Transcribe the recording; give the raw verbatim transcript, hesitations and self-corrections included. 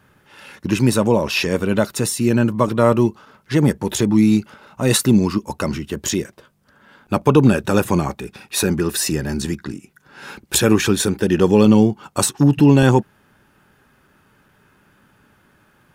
Když mi zavolal šéf redakce C N N v Bagdádu, že mě potřebují a jestli můžu okamžitě přijet. Na podobné telefonáty jsem byl v C N N zvyklý. Přerušil jsem tedy dovolenou a z útulného